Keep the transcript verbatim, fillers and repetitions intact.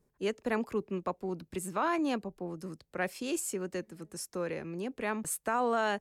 И это прям круто. Ну, по поводу призвания, по поводу вот профессии, вот эта вот история. Мне прям стало